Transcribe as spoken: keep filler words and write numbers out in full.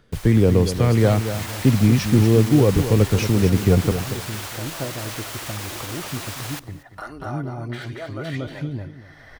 פיליה לאוסטרליה הדגיש כי הוא רגוע בכל הקשור לניקיון כפיים. Anlagen und Klärmaschinen